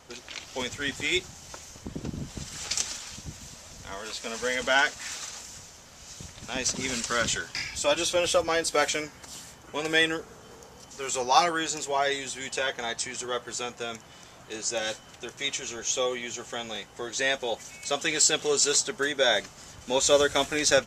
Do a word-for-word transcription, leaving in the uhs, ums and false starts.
zero point three feet. Now we're just going to bring it back. Nice even pressure. So I just finished up my inspection. One of the main, there's a lot of reasons why I use Vutec and I choose to represent them, is that their features are so user friendly. For example, something as simple as this debris bag. Most other companies have